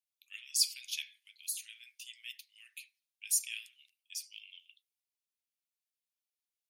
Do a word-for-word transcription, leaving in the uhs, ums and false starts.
Rama's friendship with Australian teammate Mark Resciano is well known.